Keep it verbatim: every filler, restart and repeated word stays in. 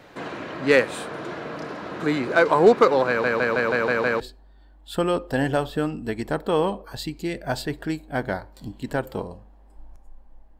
Yes. Please. I hope it will help. Solo tenés la opción de quitar todo, así que haces clic acá en quitar todo.